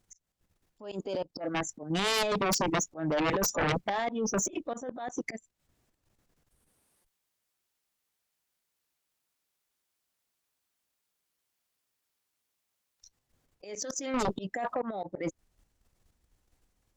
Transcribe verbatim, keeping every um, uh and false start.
puedo interactuar más con ellos, o responder los comentarios, así, cosas básicas. Eso significa como